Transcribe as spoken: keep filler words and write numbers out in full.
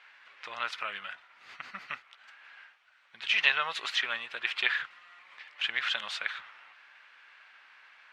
To hned spravíme. My totiž nejsme moc ostřílení tady v těch přímých přenosech.